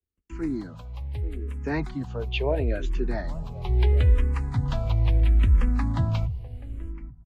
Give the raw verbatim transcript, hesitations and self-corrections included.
For you. Thank you for joining us today.